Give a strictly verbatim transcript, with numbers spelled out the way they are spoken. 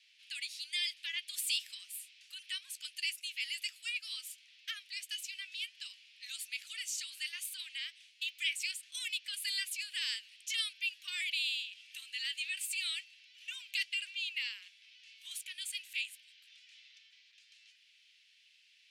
Original para tus hijos. Contamos con tres niveles de juegos, amplio estacionamiento, los mejores shows de la zona y precios únicos en la ciudad. Jumping Party, donde la diversión nunca termina. Búscanos en Facebook.